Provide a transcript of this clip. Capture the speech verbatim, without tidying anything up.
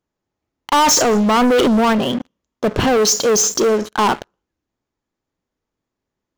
As of Monday morning, the post is still up.